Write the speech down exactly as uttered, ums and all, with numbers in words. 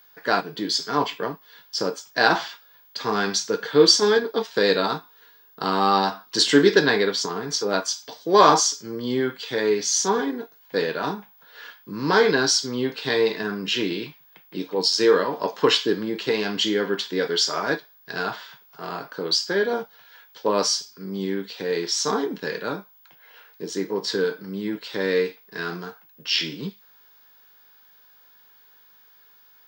I got to do some algebra. So it's f times the cosine of theta, uh, distribute the negative sign, so that's plus mu k sine theta minus mu k mg equals zero. I'll push the mu k mg over to the other side. F uh, cos theta plus mu k sine theta is equal to mu k mg.